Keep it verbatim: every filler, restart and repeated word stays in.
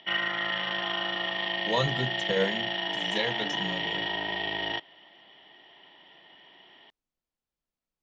One good turn deserved another.